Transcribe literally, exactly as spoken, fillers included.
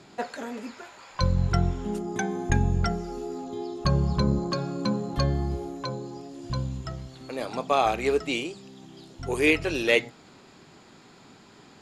Keren tipe. අනේ අම්මා ආර්යවතී ඔහෙට ලැජ්